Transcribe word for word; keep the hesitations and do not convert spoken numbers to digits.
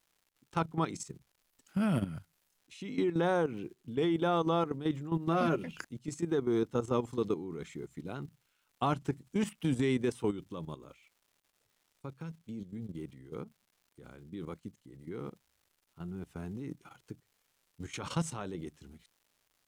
takma isim. Ha. Şiirler, Leylalar, Mecnunlar, ikisi de böyle tasavvufla da uğraşıyor filan. Artık üst düzeyde soyutlamalar. Fakat bir gün geliyor, yani bir vakit geliyor, hanımefendi artık müşahhas hale getirmek.